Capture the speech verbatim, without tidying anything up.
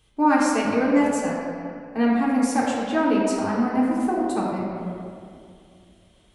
Why, I sent you a letter, and I'm having such a jolly time I never thought of it.